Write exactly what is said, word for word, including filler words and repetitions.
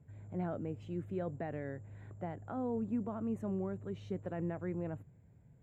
and how it makes you feel better that, oh, you bought me some worthless shit that I'm never even gonna